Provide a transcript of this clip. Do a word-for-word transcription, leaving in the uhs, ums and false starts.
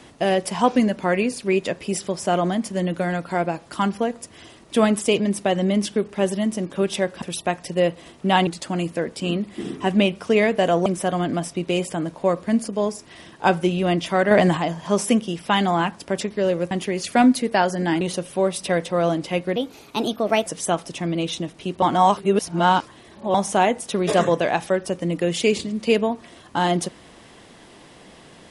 uh, to helping the parties reach a peaceful settlement to the Nagorno-Karabakh conflict. Joint statements by the Minsk Group president and co-chair with respect to the ninety to twenty thirteen have made clear that a lasting settlement must be based on the core principles of the U N Charter and the Helsinki Final Act, particularly with countries from two thousand nine, use of force, territorial integrity, and equal rights of self-determination of people. All sides to redouble their efforts at the negotiation table uh, and to